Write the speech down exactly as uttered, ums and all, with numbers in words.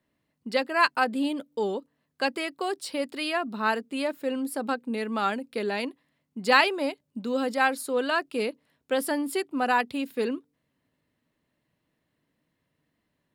जकरा अधीन ओ कतेको क्षेत्रीय भारतीय फिल्मसभक निर्माण कयलनि जाहिमे दू हजार सोलह के प्रशंसित मराठी फिल्म